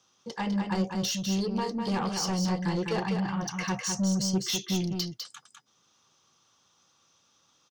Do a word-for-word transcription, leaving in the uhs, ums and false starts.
mit einem alten Spielmann, der auf seiner Geige eine Art Katzenmusik spielt.